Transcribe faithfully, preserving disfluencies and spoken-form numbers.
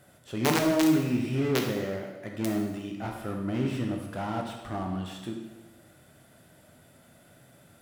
So you not only hear there, again, the affirmation of God's promise to